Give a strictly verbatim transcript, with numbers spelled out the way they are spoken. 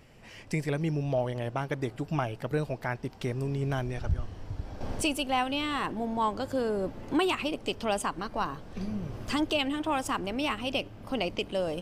จริงๆแล้วมีมุมมองยังไงบ้างกับเด็กยุคใหม่กับเรื่องของการติดเกมนู่นนี่นั่นเนี่ยครับพี่อ้อจริงๆแล้วเนี่ยมุมมองก็คือไม่อยากให้เด็กติดโทรศัพท์มากกว่าทั้งเกมทั้งโทรศัพท์เนี่ยไม่อยากให้เด็กคนไหนติดเลย